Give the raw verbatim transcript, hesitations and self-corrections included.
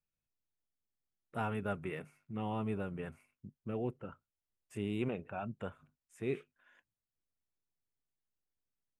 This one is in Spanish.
A mí también. No, a mí también. Me gusta. Sí, me encanta. Sí.